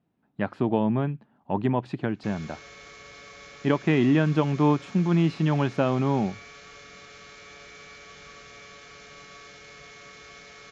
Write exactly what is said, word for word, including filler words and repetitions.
약속어음은 어김없이 결제한다. 이렇게 일 년 정도 충분히 신용을 쌓은 후